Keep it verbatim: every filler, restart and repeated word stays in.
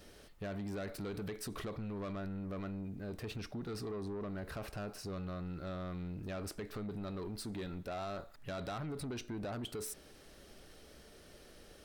ja, wie gesagt, Leute wegzukloppen, nur weil man, weil man äh, technisch gut ist oder so oder mehr Kraft hat, sondern ähm, ja, respektvoll miteinander umzugehen. Und da, ja, da haben wir zum Beispiel, da habe ich das